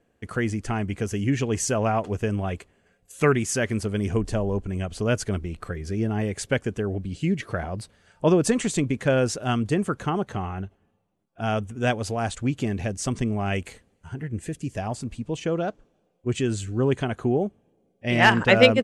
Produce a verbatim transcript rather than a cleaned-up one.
a crazy time because they usually sell out within like thirty seconds of any hotel opening up. So that's going to be crazy. And I expect that there will be huge crowds. Although it's interesting because um, Denver Comic-Con, uh, that was last weekend, had something like one hundred fifty thousand people showed up, which is really kind of cool. And, yeah, I think uh,